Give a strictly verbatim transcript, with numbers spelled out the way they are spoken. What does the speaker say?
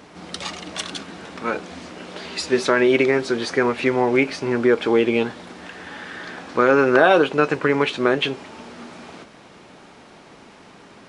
But he's been starting to eat again, so just give him a few more weeks and he'll be up to weight again. But other than that, there's nothing pretty much to mention.